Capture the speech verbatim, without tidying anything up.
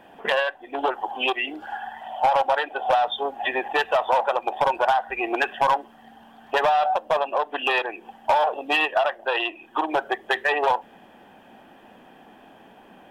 illegal bukiyiri horumarinta saaso jiditeeta soo kala mufron ganacsiga minid furon dhibaato badan oo bileerin oo inay aragtay gurmad degdeg ah